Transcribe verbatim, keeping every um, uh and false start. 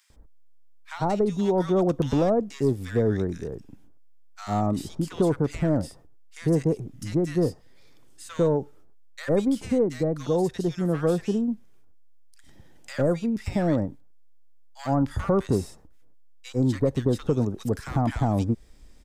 How they do old girl with the blood is very, very good. Um, she kills her parents. Here's it. Get this. So every kid that goes to this university, every parent on purpose injected their children with, with compound V.